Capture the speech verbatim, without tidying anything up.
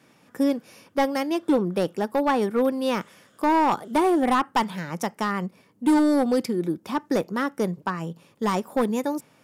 ขึ้นดังนั้นเนี่ยกลุ่มเด็กแล้วก็วัยรุ่นเนี่ยก็ได้รับปัญหาจากการดูมือถือหรือแท็บเล็ตมากเกินไปหลายคนเนี่ยต้อง